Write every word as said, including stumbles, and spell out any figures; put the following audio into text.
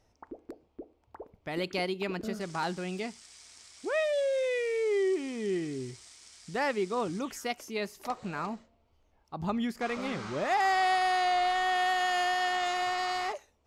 पहले कैरी के अच्छे से बाल धोएंगे। There we go, look sexy as fuck now। अब हम यूज करेंगे वे